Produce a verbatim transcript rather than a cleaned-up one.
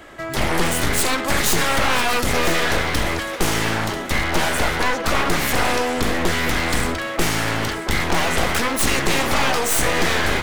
As I come to give out